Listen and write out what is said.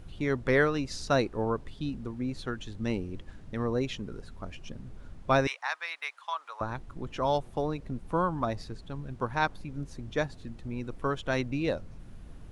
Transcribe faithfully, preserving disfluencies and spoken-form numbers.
here barely cite or repeat the researches made in relation to this question by the Abbé de Condillac, which all fully confirmed my system and perhaps even suggested to me the first idea